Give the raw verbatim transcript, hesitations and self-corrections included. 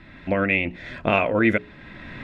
learning uh, or even